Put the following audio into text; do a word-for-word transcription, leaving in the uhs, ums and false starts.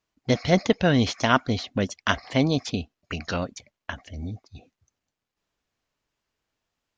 The principle established was affinity begot affinity.